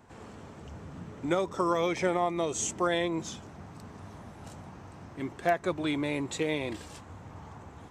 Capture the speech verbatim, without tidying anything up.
No corrosion on those springs. Impeccably maintained.